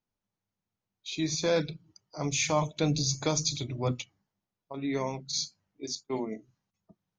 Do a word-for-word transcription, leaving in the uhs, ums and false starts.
She said, I'm shocked and disgusted at what Hollyoaks is doing.